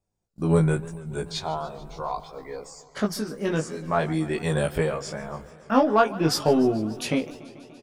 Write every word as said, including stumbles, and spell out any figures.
when the the chime drops, I guess. Cause it's in a, it might be the N F L sound. I don't like this whole chant.